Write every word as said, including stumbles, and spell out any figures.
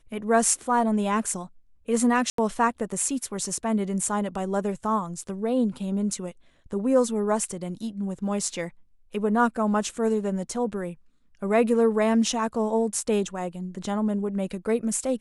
It rests flat on the axle. It is an actual fact that the seats were suspended inside it by leather thongs. The rain came into it. The wheels were rusted and eaten with moisture. It would not go much further than the Tilbury. A regular ramshackle old stage wagon. The gentleman would make a great mistake